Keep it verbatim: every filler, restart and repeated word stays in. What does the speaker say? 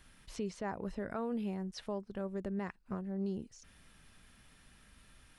She sat with her own hands folded over the mat on her knees.